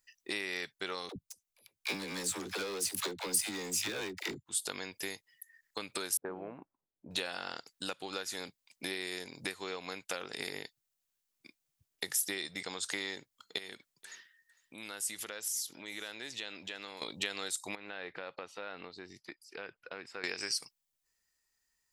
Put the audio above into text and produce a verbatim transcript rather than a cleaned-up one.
eh, pero me, me surge la duda si fue coincidencia de que justamente con todo este boom ya la población eh, dejó de aumentar, eh, este, digamos que eh, unas cifras muy grandes, ya, ya, no, ya no es como en la década pasada, no sé si, te, si a- a- sabías eso.